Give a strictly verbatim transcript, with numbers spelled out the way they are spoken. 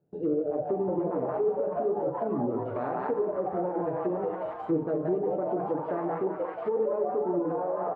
Haciendo una cierta posible parte de la programación que también es importante por el alto nivel